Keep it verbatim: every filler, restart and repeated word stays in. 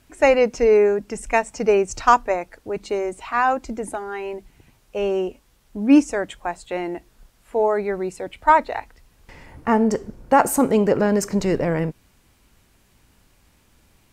Excited to discuss today's topic, which is how to design a research question for your research project. And that's something that learners can do at their own